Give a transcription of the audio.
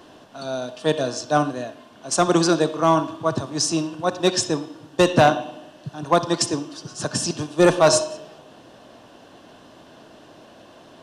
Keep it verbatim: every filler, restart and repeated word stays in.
uh, traders down there. As somebody who's on the ground, what have you seen? What makes them better and what makes them succeed very fast?